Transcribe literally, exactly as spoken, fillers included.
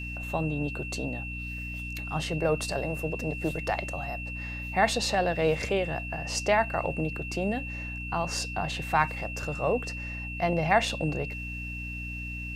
van die nicotine. Als je blootstelling bijvoorbeeld in de puberteit al hebt. Hersencellen reageren uh, sterker op nicotine als als je vaker hebt gerookt. En de hersenontwikkeling